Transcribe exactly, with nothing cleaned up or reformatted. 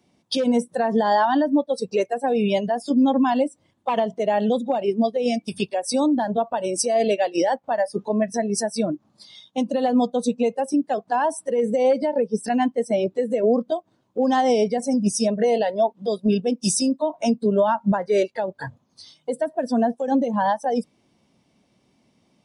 quienes trasladaban las motocicletas a viviendas subnormales para alterar los guarismos de identificación, dando apariencia de legalidad para su comercialización. Entre las motocicletas incautadas, tres de ellas registran antecedentes de hurto, una de ellas en diciembre del año dos mil veinticinco en Tuluá, Valle del Cauca. Estas personas fueron dejadas a disposición